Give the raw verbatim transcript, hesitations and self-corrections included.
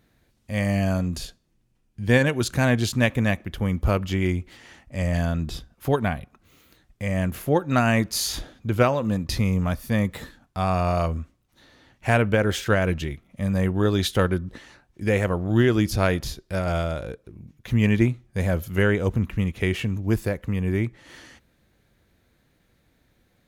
And then it was kind of just neck and neck between P U B G and Fortnite. And Fortnite's development team, I think, uh, had a better strategy. And they really started, they have a really tight uh, community. They have very open communication with that community.